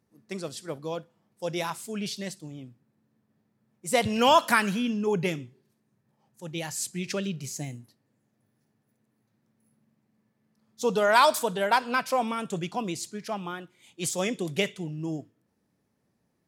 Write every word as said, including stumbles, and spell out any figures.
things of the Spirit of God, for they are foolishness to him. He said, nor can he know them, for they are spiritually discerned. So the route for the natural man to become a spiritual man is for him to get to know.